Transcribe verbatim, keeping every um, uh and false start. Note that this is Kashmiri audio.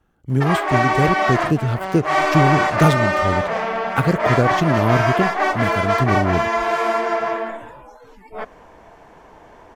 مےٚ اوس تہنٛدِ گرِ پٔتمہ ہفتہٕ چولہٕ دزوُن تھوومت۔ اگر خدا رچھن نار ہیوٚتن، مےٚ کرن تم روٗد۔